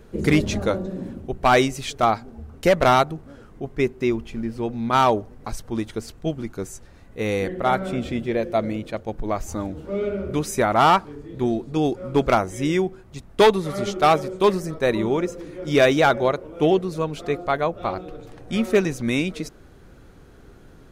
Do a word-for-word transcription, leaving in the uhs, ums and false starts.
Crítica. O país está quebrado, o P T utilizou mal as políticas públicas é, para atingir diretamente a população do Ceará, do, do, do Brasil, de todos os estados, de todos os interiores, e aí agora todos vamos ter que pagar o pato. Infelizmente...